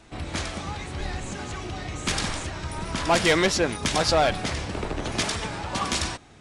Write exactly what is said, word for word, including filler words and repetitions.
Mikey, I'm missing. My side.